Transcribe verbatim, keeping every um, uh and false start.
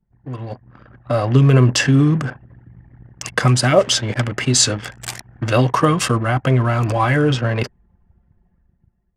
little uh, aluminum tube comes out, so you have a piece of Velcro for wrapping around wires or anything.